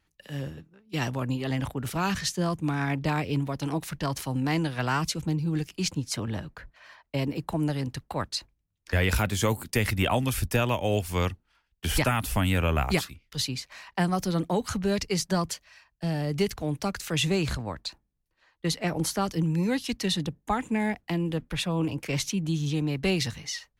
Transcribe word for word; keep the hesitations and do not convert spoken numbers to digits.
Uh, ja, er worden niet alleen de goede vragen gesteld, maar daarin wordt dan ook verteld van mijn relatie of mijn huwelijk is niet zo leuk. En ik kom daarin tekort. Ja, je gaat dus ook tegen die ander vertellen over de staat ja. van je relatie. Ja, precies. En wat er dan ook gebeurt is dat uh, dit contact verzwegen wordt. Dus er ontstaat een muurtje tussen de partner en de persoon in kwestie die hiermee bezig is.